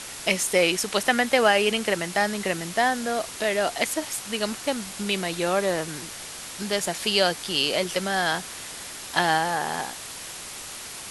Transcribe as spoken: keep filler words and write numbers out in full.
Este, y supuestamente va a ir incrementando, incrementando, pero ese es, digamos que mi mayor em, desafío aquí, el tema ah,